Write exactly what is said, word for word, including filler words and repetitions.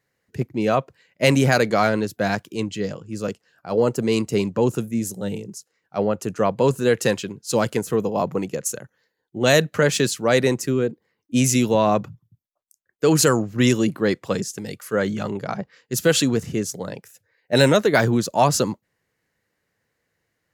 pick me up. And he had a guy on his back in jail. He's like, I want to maintain both of these lanes. I want to draw both of their attention so I can throw the lob when he gets there. Led Precious right into it. Easy lob. Those are really great plays to make for a young guy, especially with his length. And another guy who was awesome